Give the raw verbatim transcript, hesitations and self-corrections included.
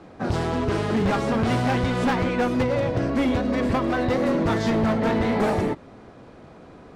Jag som lika inside of me, me and me family, marching up anyway.